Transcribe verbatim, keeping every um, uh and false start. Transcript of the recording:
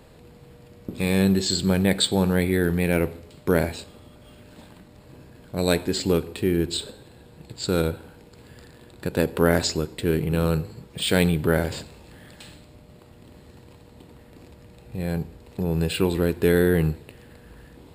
And this is my next one right here, made out of brass. I like this look too. It's it's a uh, got that brass look to it, you know, and shiny brass. And little initials right there, and